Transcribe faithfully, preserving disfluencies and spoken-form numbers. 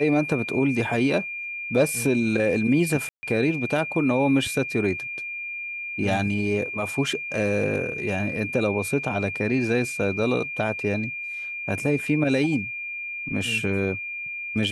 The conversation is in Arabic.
زي ما انت بتقول دي حقيقة. بس مم. ال- الميزة في الكارير بتاعكم ان هو مش ساتوريتد. مم. يعني ما فيهوش آه يعني انت لو بصيت على كارير زي الصيدلة بتاعتي يعني هتلاقي فيه ملايين. مم. مش مش